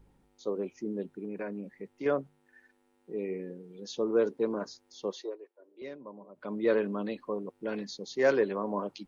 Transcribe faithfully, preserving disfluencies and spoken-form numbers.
sobre el fin del primer año de gestión, eh, resolver temas sociales también. Vamos a cambiar el manejo de los planes sociales, le vamos a quitar